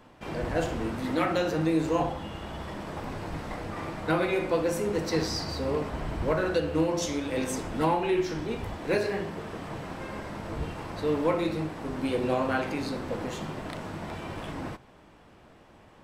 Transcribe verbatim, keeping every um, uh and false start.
That has to be. If he's not done, something is wrong. Now when you're percussing the chest, so what are the notes you will elicit? Normally it should be resonant. So what do you think could be abnormalities of percussion?